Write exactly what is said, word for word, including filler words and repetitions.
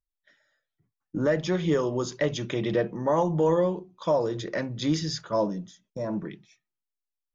Ledger-Hill was educated at Marlborough College and Jesus College, Cambridge.